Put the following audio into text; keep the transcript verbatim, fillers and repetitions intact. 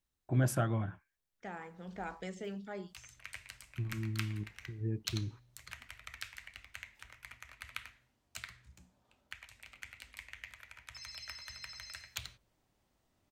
Começar agora. Tá, então tá. Pensa em um país. Hum, deixa eu ver aqui.